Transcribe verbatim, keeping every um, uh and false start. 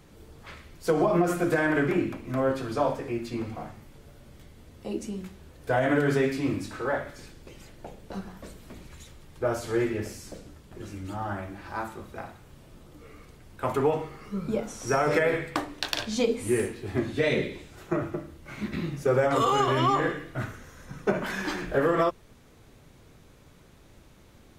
So what must the diameter be in order to resolve to eighteen pi? eighteen. Diameter is eighteen, is correct. Okay. Thus radius is nine, half of that. Comfortable? Yes. Is that okay? Yes. Yes. Yay. So then we'll put it in here. Everyone else?